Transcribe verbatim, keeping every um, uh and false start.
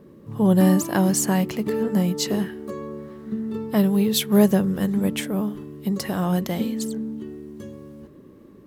honors our cyclical nature and weaves rhythm and ritual into our days.